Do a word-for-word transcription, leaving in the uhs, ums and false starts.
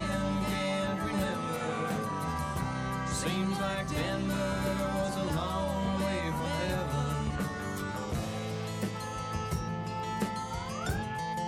Can't remember. Seems like Denver was a long way from heaven.